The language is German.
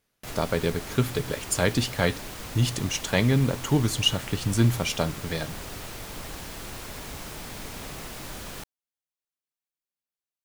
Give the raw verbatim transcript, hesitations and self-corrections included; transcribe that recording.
Dabei der Begriff der Gleichzeitigkeit nicht im strengen naturwissenschaftlichen Sinn verstanden werden.